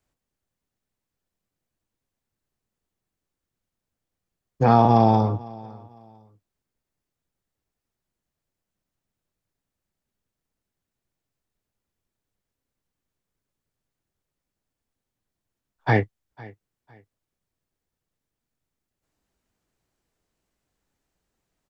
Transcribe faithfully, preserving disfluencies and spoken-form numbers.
ああ、はい。